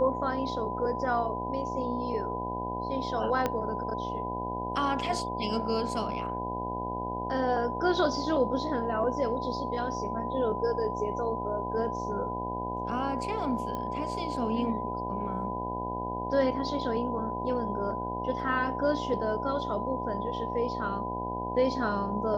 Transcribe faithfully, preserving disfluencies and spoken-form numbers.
播放一首歌叫 Missing You， 是一首外国的歌曲啊。他是哪个歌手呀？呃，歌手其实我不是很了解，我只是比较喜欢这首歌的节奏和歌词啊。这样子，它是一首英文歌吗？对，它是一首英文英文歌，就它歌曲的高潮部分就是非常非常的